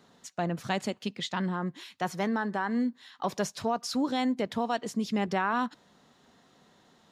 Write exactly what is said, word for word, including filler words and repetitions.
bei einem Freizeitkick gestanden haben, dass wenn man dann auf das Tor zurennt, der Torwart ist nicht mehr da,